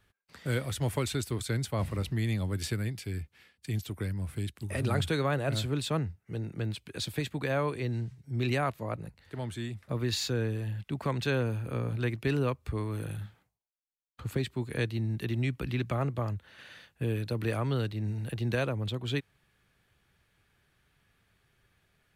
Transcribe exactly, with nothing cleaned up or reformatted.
Øh, og så må folk selv stå til ansvar for deres meninger, og hvad de sender ind til, til Instagram og Facebook. Ja, et langt stykke af vejen er det ja. selvfølgelig sådan, men, men altså, Facebook er jo en milliardforretning. Det må man sige. Og hvis øh, du kommer til at, at lægge et billede op på, øh, på Facebook af din, af din nye lille barnebarn, øh, der bliver ammet af din, af din datter, man så kunne se,